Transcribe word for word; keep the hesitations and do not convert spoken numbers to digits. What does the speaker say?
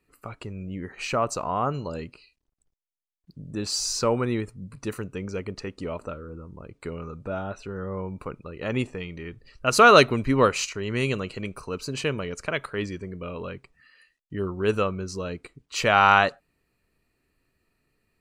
fucking your shot's on, like there's so many different things that can take you off that rhythm, like going to the bathroom, putting like anything, dude. That's why like when people are streaming and like hitting clips and shit, I'm like it's kind of crazy to think about like your rhythm is like chat,